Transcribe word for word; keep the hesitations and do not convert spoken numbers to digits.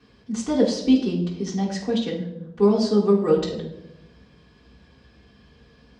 Instead of speaking his next question, Borlsover wrote it.